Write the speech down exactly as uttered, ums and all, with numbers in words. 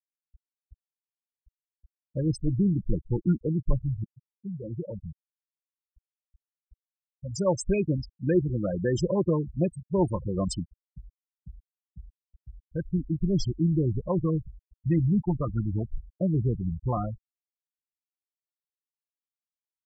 Er is voldoende plek voor u en uw passagiers in deze auto. Vanzelfsprekend leveren wij deze auto met BOVAG-garantie. Hebt u interesse in deze auto? Neem nu contact met ons op en we zetten hem klaar